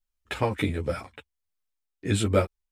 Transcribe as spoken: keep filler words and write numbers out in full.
talking about is about